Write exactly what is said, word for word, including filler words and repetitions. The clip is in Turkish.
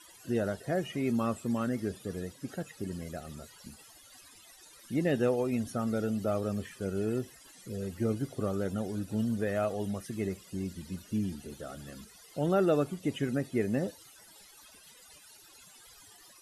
duyarak her şeyi masumane göstererek birkaç kelimeyle anlattım. Yine de o insanların davranışları e, görgü kurallarına uygun veya olması gerektiği gibi değil dedi annem. Onlarla vakit geçirmek yerine